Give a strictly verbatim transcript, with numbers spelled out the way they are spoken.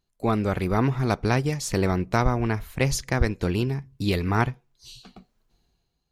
Cuando arribamos a la playa se levantaba una fresca ventolina y el mar